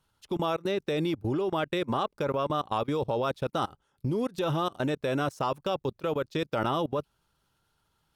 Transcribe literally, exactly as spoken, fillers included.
રાજકુમારને તેની ભૂલો માટે માફ કરવામાં આવ્યો હોવા છતાં નૂરજહાં અને તેના સાવકા પુત્ર વચ્ચે તણાવ વધતો